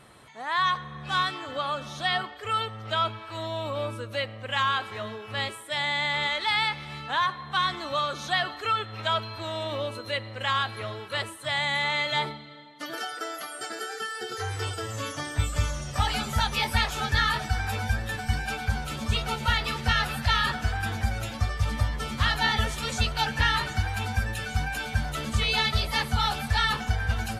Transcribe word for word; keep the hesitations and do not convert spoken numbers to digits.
A pan orzeł król ptoków wyprawią wesele, a pan orzeł król ptoków wyprawią wesele. Poją sobie za żonach dziką panią Kacka, a Maruszku Sikorka czy Jani Zasłocka.